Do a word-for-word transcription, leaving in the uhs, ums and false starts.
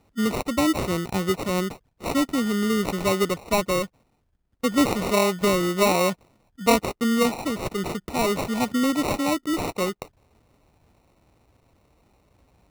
Mister Benson, I returned, making him leave as I would a feather. This is all very well, but in your haste and surprise you have made a slight mistake.